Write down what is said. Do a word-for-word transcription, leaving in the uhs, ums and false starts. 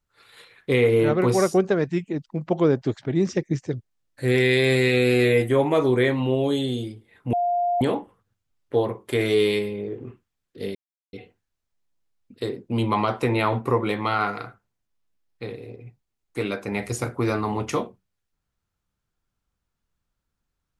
A Eh, ver, ahora pues cuéntame a ti que- un poco de tu experiencia, Cristian. eh, yo maduré muy, muy niño porque eh, eh, mi mamá tenía un problema eh, que la tenía que estar cuidando mucho.